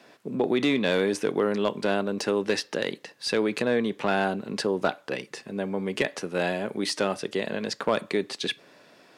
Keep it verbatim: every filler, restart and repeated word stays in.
What we do know is that we're in lockdown until this date, so we can only plan until that date, and then when we get to there we start again, and it's quite good to just